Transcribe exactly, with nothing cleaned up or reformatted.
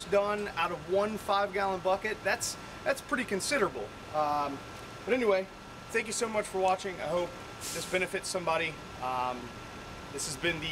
done out of one five gallon bucket. That's that's pretty considerable. Um, but anyway, thank you so much for watching. I hope this benefits somebody. Um, this has been the